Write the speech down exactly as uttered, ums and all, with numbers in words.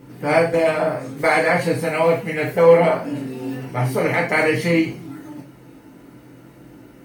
بعد بعد عشر سنوات من الثورة ما حصل حتى على شيء.